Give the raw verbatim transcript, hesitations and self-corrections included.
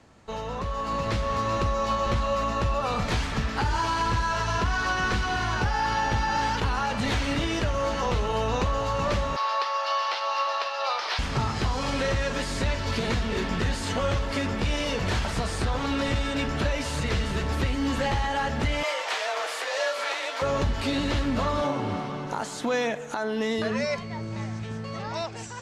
I swear I live.